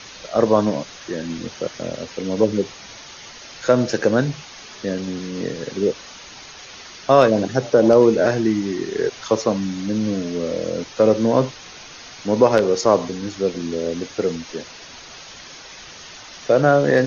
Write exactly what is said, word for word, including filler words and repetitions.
أربع نقط يعني. ف- فالموضوع ده خمسة كمان يعني. اه يعني حتى لو الأهلي اتخصم منه آه، ثلاث نقط، الموضوع هيبقى صعب بالنسبة لل- للبيراميدز يعني. فأنا يعني